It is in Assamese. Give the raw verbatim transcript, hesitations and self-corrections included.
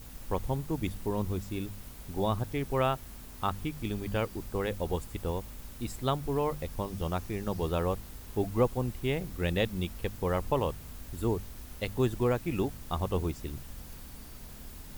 প্ৰথমটো বিস্ফোৰণ হৈছিল গুৱাহাটীৰ পৰা আশী কিলোমিটাৰ উত্তৰে অৱস্থিত ইছলামপুৰৰ এখন জনাকীৰ্ণ বজাৰত উগ্ৰপন্থীয়ে গ্ৰেনেড নিক্ষেপ কৰাৰ ফলত, য'ত একৈশ গৰাকী লোক আহত হৈছিল।